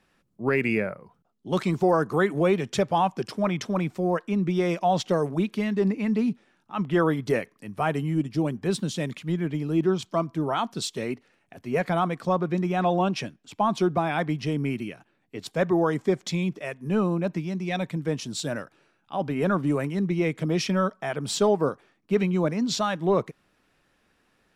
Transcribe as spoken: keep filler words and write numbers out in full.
Radio. Looking for a great way to tip off the twenty twenty-four N B A All-Star Weekend in Indy? I'm Gary Dick, inviting you to join business and community leaders from throughout the state at the Economic Club of Indiana Luncheon, sponsored by I B J Media. It's February fifteenth at noon at the Indiana Convention Center. I'll be interviewing N B A Commissioner Adam Silver, giving you an inside look